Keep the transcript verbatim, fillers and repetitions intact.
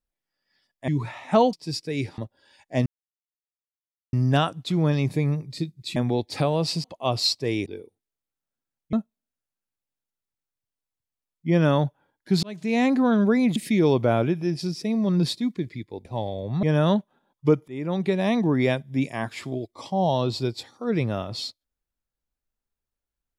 and you help to stay home and not do anything to, to and will tell us us stay do. You know, because like the anger and rage you feel about it, it's the same when the stupid people home, you know, but they don't get angry at the actual cause that's hurting us.